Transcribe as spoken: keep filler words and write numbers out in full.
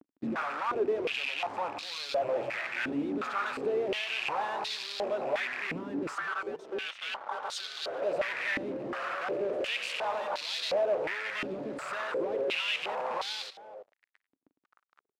He's got a lot of damage in the left front corner of that hole. And he was trying to stay ahead of Randy Roman right behind the snap instrument. Is okay. Got the fix fell in right ahead of Roman. You can set right behind him.